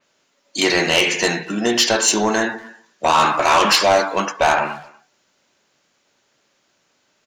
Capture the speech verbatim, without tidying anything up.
Ihre nächsten Bühnenstationen waren Braunschweig und Bern.